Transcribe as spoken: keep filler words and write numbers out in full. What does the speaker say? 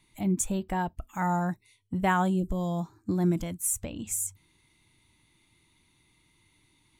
and take up our valuable limited space.